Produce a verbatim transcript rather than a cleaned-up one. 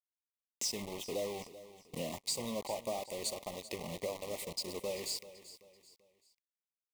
symbols, but they're all, yeah, some of them are quite bad though, so I kind of didn't want to go on the references of those.